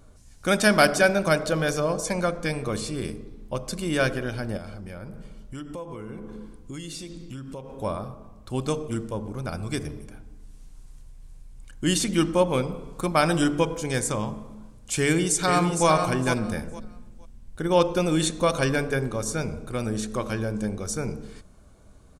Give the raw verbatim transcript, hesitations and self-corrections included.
그는 잘 맞지 않는 관점에서 생각된 것이 어떻게 이야기를 하냐 하면 율법을 의식율법과 도덕율법으로 나누게 됩니다. 의식율법은 그 많은 율법 중에서 죄의 사함과 관련된, 그리고 어떤 의식과 관련된 것은, 그런 의식과 관련된 것은